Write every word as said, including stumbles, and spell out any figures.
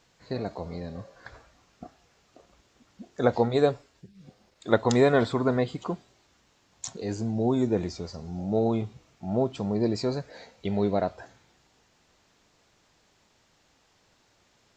Sí, la comida, ¿no? La comida, la comida en el sur de México es muy deliciosa, muy, mucho, muy deliciosa y muy barata.